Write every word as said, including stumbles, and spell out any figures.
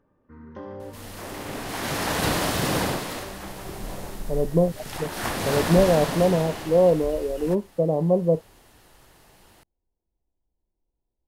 انا دماغي عطلانة. انا دماغي عطلانة عطلانة يعني، بص انا عمال